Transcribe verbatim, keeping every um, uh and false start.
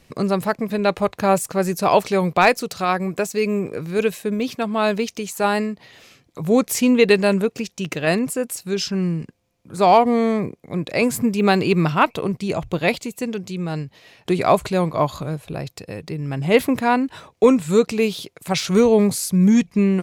unserem Faktenfinder-Podcast quasi zur Aufklärung beizutragen. Deswegen würde für mich nochmal wichtig sein, wo ziehen wir denn dann wirklich die Grenze zwischen Sorgen und Ängsten, die man eben hat und die auch berechtigt sind und die man durch Aufklärung auch äh, vielleicht, äh, denen man helfen kann, und wirklich Verschwörungsmythen